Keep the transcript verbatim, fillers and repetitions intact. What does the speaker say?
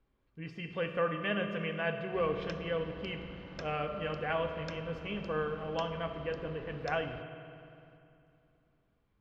We see play thirty minutes. I mean, that duo should be able to keep uh, you know, Dallas maybe in this game for long enough to get them to hit value.